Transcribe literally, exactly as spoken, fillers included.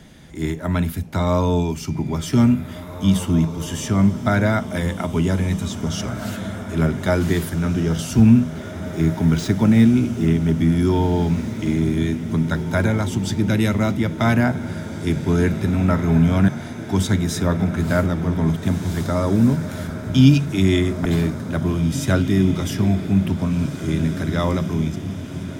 Eh, ha manifestado su preocupación y su disposición para eh, apoyar en esta situación. El alcalde Fernando Yarzún, eh, conversé con él, eh, me pidió eh, contactar a la subsecretaria Ratia para eh, poder tener una reunión, cosa que se va a concretar de acuerdo a los tiempos de cada uno, y eh, eh, la provincial de educación junto con eh, el encargado de la provincia